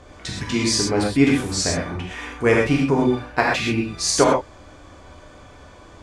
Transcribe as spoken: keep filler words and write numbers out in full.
to produce the most beautiful sound where people actually stop